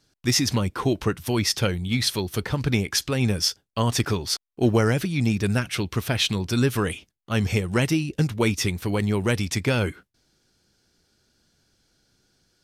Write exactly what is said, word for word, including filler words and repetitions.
This is my corporate voice tone, useful for company explainers, articles, or wherever you need a natural professional delivery. I'm here ready and waiting for when you're ready to go.